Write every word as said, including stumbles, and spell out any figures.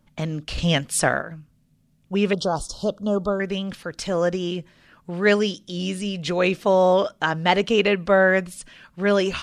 and cancer. We've addressed hypnobirthing, fertility, really easy, joyful, uh, medicated births, really